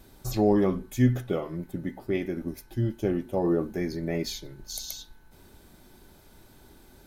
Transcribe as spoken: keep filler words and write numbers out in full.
The royal dukedom to be created with two territorial designations.